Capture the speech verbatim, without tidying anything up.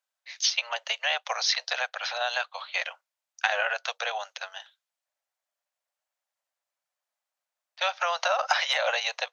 cincuenta y nueve por ciento de las personas lo escogieron. A ver, ahora tú pregúntame. ¿Te has preguntado? Ay, ahora yo te